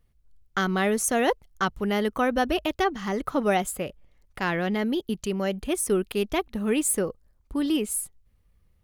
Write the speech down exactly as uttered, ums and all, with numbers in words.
আমাৰ ওচৰত আপোনালোকৰ বাবে এটা ভাল খবৰ আছে কাৰণ আমি ইতিমধ্যে চোৰকেইটাক ধৰিছোঁ। পুলিচ